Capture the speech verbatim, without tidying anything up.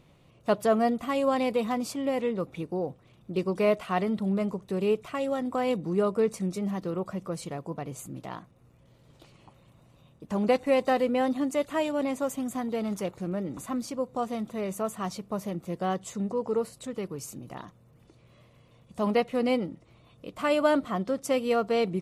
협정은 타이완에 대한 신뢰를 높이고 미국의 다른 동맹국들이 타이완과의 무역을 증진하도록 할 것이라고 말했습니다. 덩 대표에 따르면 현재 타이완에서 생산되는 제품은 삼십오 퍼센트에서 사십 퍼센트가 중국으로 수출되고 있습니다. 덩 대표는 타이완 반도체 기업의